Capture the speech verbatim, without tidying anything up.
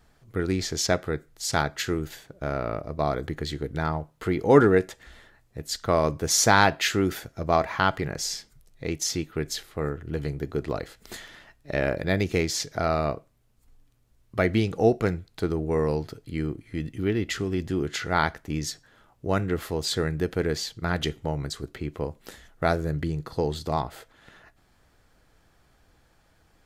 release a separate Sad Truth uh, about it, because you could now pre-order it. It's called The Sad Truth About Happiness, Eight Secrets for Living the Good Life. Uh, in any case, uh, by being open to the world, you, you really truly do attract these wonderful, serendipitous, magic moments with people, rather than being closed off.